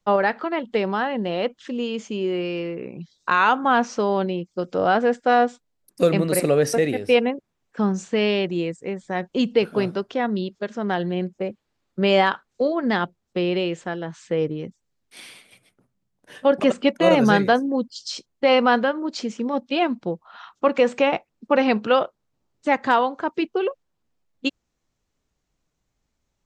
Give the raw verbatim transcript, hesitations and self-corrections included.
Ahora con el tema de Netflix y de Amazon y con todas estas Todo el mundo empresas solo ve pues, que series. tienen, son series, exacto. Y te Ajá. cuento que a mí personalmente me da una pereza las series, porque es que te Maratón de series. demandan much- te demandan muchísimo tiempo, porque es que, por ejemplo, se acaba un capítulo